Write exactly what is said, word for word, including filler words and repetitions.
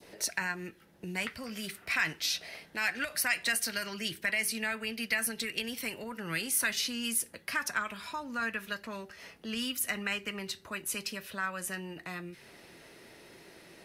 Um, maple leaf punch. Now it looks like just a little leaf, but as you know, Wendy doesn't do anything ordinary, so she's cut out a whole load of little leaves and made them into poinsettia flowers and um,